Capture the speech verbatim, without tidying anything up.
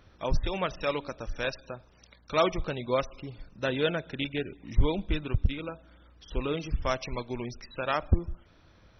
Alceu Marcelo Catafesta, Cláudio Kanigoski, Dayana Krieger, João Pedro Prila, Solange Fátima Golunski Sarapio,